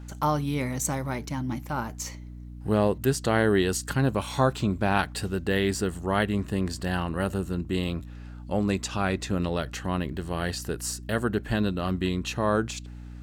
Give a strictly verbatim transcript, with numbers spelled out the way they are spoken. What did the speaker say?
all year as I write down my thoughts. Well, this diary is kind of a harking back to the days of writing things down rather than being only tied to an electronic device that's ever dependent on being charged